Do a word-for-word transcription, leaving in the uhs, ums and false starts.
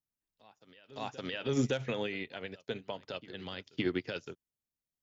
Awesome. Yeah, this is definitely, I mean, it's been bumped up in my queue because of